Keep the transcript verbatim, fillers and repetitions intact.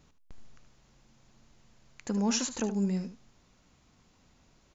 ты можешь остроумие